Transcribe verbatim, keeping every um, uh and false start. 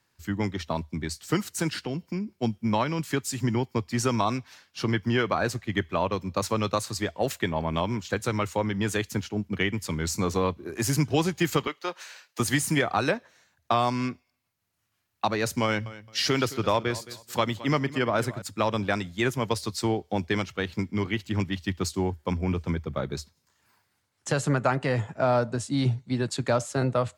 Verfügung gestanden bist. fünfzehn Stunden und neunundvierzig Minuten hat dieser Mann schon mit mir über Eishockey geplaudert und das war nur das, was wir aufgenommen haben. Stellt euch mal vor, mit mir sechzehn Stunden reden zu müssen. Also es ist ein positiv Verrückter, das wissen wir alle. Ähm, aber erstmal schön, dass du da bist. Freue mich immer mit dir über Eishockey zu plaudern, lerne jedes Mal was dazu und dementsprechend nur richtig und wichtig, dass du beim Hunderter mit dabei bist. Zuerst einmal danke, dass ich wieder zu Gast sein darf